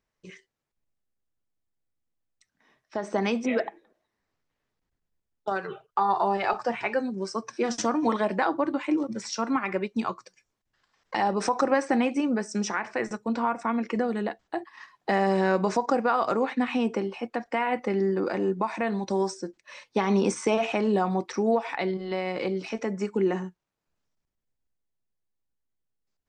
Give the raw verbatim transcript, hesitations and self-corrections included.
فالسنة دي بقى شرم. اه اه هي اكتر حاجة انا اتبسطت فيها شرم، والغردقة برضو حلوة بس شرم عجبتني اكتر. أه بفكر بقى السنة دي، بس مش عارفة اذا كنت هعرف اعمل كده ولا لا. أه بفكر بقى اروح ناحية الحتة بتاعة ال- البحر المتوسط، يعني الساحل، مطروح، ال- الحتت دي كلها.